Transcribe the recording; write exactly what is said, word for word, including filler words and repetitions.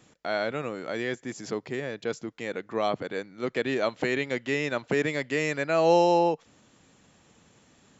I, I don't know, I guess this is okay. I just looking at the graph and then look at it, I'm fading again, I'm fading again, and oh